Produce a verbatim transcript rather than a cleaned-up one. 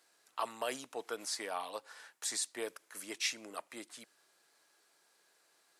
a mají potenciál přispět k většímu napětí.